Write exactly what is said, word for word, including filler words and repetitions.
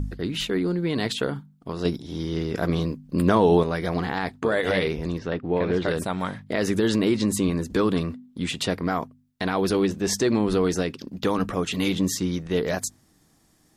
like, are you sure you want to be an extra? I was like, yeah, I mean, no, like, I want to act, but right, hey. Right. And he's like, well, there's a, somewhere. Yeah, I was like, there's an agency in this building. You should check them out. And I was always, the stigma was always like, don't approach an agency. They're, that's